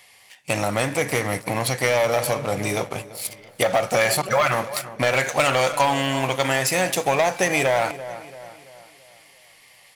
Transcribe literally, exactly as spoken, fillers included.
en la mente que me- uno se queda, ¿verdad?, sorprendido, pues. Y aparte de eso, que bueno, me rec- bueno, lo- con lo que me decías del chocolate, mira,